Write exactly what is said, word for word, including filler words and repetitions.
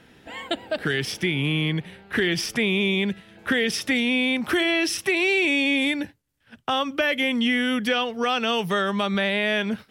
Christine, Christine, Christine, Christine. I'm begging you, don't run over my man.